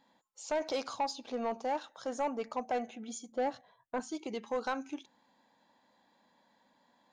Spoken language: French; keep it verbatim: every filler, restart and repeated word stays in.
Cinq écrans supplémentaires présentent des campagnes publicitaires ainsi que des programmes culturels.